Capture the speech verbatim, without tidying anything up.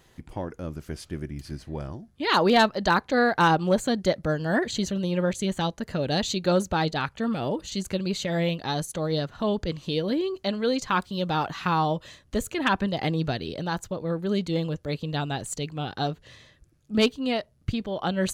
part of the festivities as well. Yeah, we have Doctor Uh, Melissa Dittberner. She's from the University of South Dakota. She goes by Doctor Mo. She's going to be sharing a story of hope and healing and really talking about how this can happen to anybody. And that's what we're really doing with breaking down that stigma of making it people under